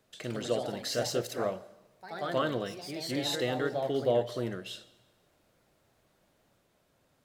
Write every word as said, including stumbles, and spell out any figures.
can result in excessive throw. Finally, use standard pool ball cleaners.